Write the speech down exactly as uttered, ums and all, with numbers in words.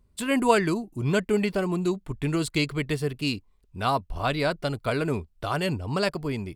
Restaurant వాళ్ళు ఉన్నట్టుండి తన ముందు పుట్టినరోజు కేక్ పెట్టేసరికి నా భార్య తన కళ్ళను తానే నమ్మలేకపోయింది.